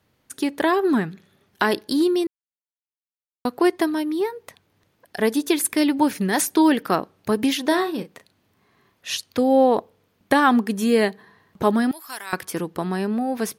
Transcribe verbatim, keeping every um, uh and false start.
травмы, а именно в какой-то момент родительская любовь настолько побеждает, что там, где по моему характеру, по моему воспитанию,